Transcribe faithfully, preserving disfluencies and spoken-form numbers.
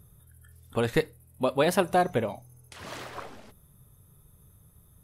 Por es que voy a saltar, pero...